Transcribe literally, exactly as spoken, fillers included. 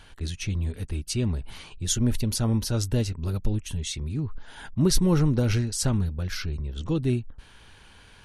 к изучению этой темы и сумев тем самым создать благополучную семью, мы сможем даже самые большие невзгоды